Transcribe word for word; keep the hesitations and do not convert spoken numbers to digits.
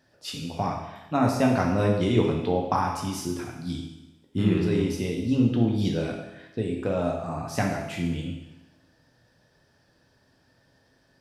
情况。那香港呢也有很多巴基斯坦裔，也有这一些印度裔的这一个呃香港居民。